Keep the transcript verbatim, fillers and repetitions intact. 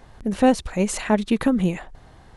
In the first place, how did you come here?